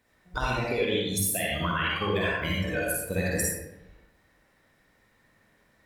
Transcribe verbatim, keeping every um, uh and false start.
大学より一切飲まない方がメンタルはずっと楽です。